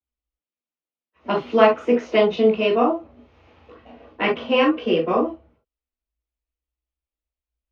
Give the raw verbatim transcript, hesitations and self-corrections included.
a flex extension cable, a cam cable,